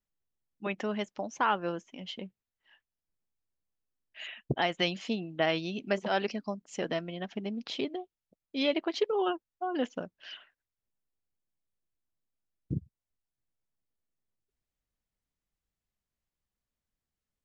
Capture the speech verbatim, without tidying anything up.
Muito responsável, assim, achei. Mas enfim, daí. Mas olha o que aconteceu. Daí a menina foi demitida e ele continua. Olha só.